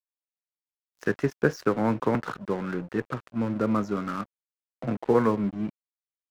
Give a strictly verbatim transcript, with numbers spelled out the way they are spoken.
Cette espèce se rencontre dans le département d'Amazonas en Colombie